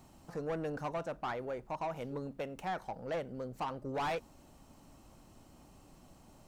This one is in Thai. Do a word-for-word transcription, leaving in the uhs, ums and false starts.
ถึงวันหนึ่งเขาก็จะไปเว้ยเพราะเขาเห็นมึงเป็นแค่ของเล่นมึงฟังกูไว้